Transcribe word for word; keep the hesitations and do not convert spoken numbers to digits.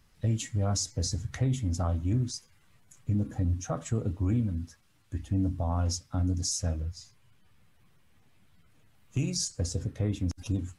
H V R specifications are used in the contractual agreement between the buyers and the sellers. These specifications give